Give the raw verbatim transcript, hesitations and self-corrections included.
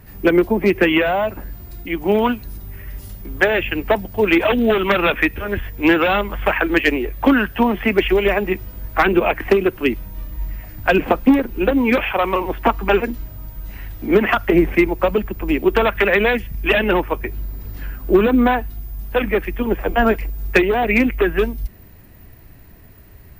لما يكون في تيار يقول باش نطبقوا لأول مرة في تونس نظام الصحة المجانية، كل تونسي باش يولي عندي عنده أكسي للطبيب. الفقير لن يحرم مستقبلا من حقه في مقابلة الطبيب وتلقي العلاج لأنه فقير. ولما تلقى في تونس أمامك تيار يلتزم